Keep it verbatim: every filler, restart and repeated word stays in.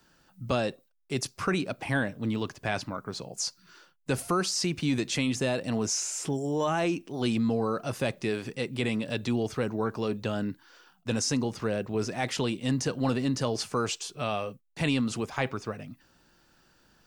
but it's pretty apparent when you look at the Passmark results. The first C P U that changed that and was slightly more effective at getting a dual thread workload done than a single thread was actually Intel, one of the Intel's first uh, Pentiums with hyperthreading.